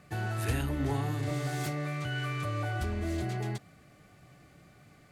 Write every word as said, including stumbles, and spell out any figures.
vers moi.